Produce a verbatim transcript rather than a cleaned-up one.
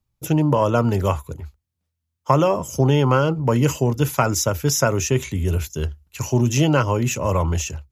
بتونیم به عالم نگاه کنیم. حالا خونه من با یه خورده فلسفه سر و شکلی گرفته که خروجی نهاییش آرامشه.